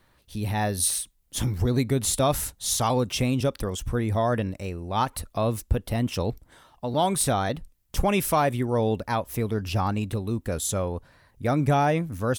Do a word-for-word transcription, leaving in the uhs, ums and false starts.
He has some really good stuff, solid changeup, throws pretty hard, and a lot of potential, alongside twenty-five-year-old outfielder Johnny DeLuca. So, young guy, versatile.